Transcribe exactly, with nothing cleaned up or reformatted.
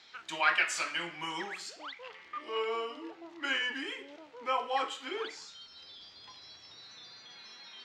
Do I get some new moves? Uh, maybe. Now watch this.